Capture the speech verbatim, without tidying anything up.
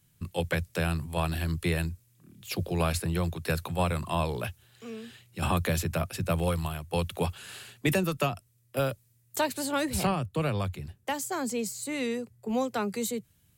opettajan, vanhempien, sukulaisten jonkun, tiedätkö, varjon alle mm. ja hakee sitä, sitä voimaa ja potkua. Miten tota... Ö, Saanko mä sanoa yhden? Saat todellakin. Tässä on siis syy, kun multa on kysytty